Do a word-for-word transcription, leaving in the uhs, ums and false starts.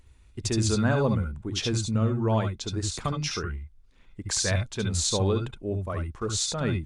It is an element which has no right to this country, except in a solid or vaporous state.